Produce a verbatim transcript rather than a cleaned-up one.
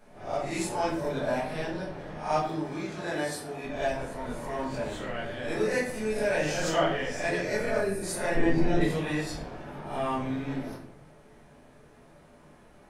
Uh, this one for the back end, how to redo the next movie better from the front end. Sure, yeah. It will take a few iterations, sure, yes. And everybody's experimenting a little bit. Um,